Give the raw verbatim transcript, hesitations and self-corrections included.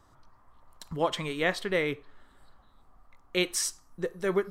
watching it yesterday, it's there were